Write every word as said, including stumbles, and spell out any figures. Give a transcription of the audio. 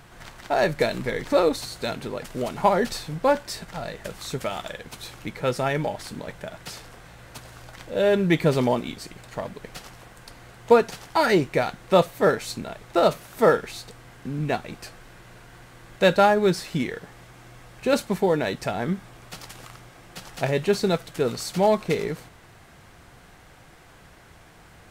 I've gotten very close, down to like one heart, but I have survived, because I am awesome like that. And because I'm on easy, probably. But I got the first night, the first night that I was here. Just before nighttime, I had just enough to build a small cave.